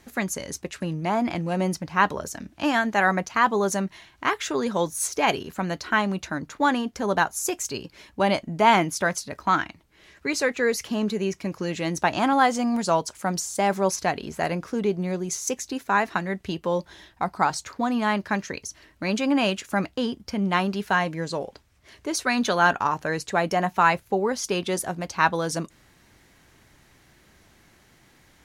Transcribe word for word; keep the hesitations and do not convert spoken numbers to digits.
differences between men and women's metabolism, and that our metabolism actually holds steady from the time we turn twenty till about sixty, when it then starts to decline. Researchers came to these conclusions by analyzing results from several studies that included nearly six thousand five hundred people across twenty-nine countries, ranging in age from eight to ninety-five years old. This range allowed authors to identify four stages of metabolism